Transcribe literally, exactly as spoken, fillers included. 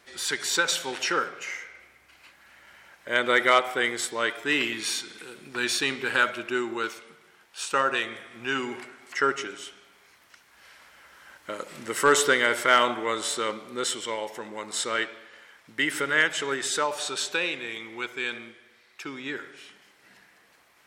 successful church. And I got things like these. They seem to have to do with starting new churches. Uh, the first thing I found was, um, this was all from one site, be financially self-sustaining within two years.